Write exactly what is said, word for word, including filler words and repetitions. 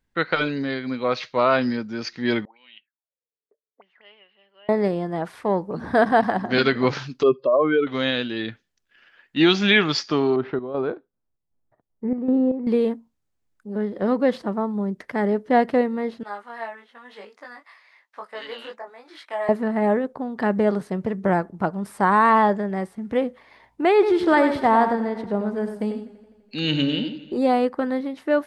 Por causa do meu negócio, tipo, ai meu Deus, que vergonha. Isso aí, vergonha alheia, né? Fogo. Vergonha, total vergonha ali. E os livros, tu chegou a ler? Lily. Go- Eu gostava muito, cara. E o pior é que eu imaginava o Harry de um jeito, né? Porque o livro Uhum. também descreve o Harry com o cabelo sempre bra- bagunçado, né? Sempre meio desleixado, né? Digamos assim. Uhum. E aí, quando a gente vê o